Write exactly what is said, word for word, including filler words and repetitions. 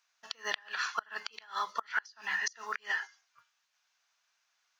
catedral fue retirado por razones de seguridad.